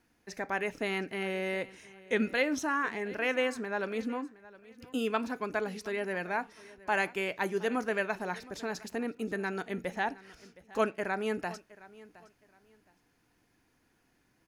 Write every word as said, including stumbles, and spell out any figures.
Es que aparecen eh, en prensa, en redes, me da lo mismo, y vamos a contar las historias de verdad para que ayudemos de verdad a las personas que estén intentando empezar con herramientas